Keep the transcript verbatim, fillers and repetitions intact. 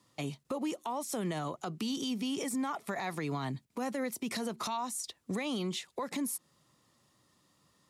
But we also know a B E V is not for everyone, whether it's because of cost, range, or cons-